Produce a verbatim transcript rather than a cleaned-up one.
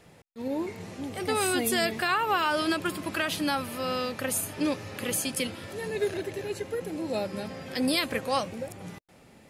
Я думаю, це кава, але вона просто покрашена в крас... ну, краситель. Я не люблю такі речі пити, ну ладно. А ні, прикол. Да?